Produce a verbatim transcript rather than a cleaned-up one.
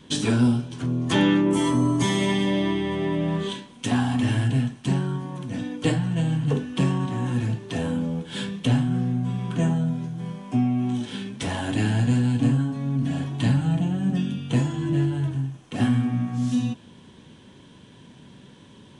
ждет.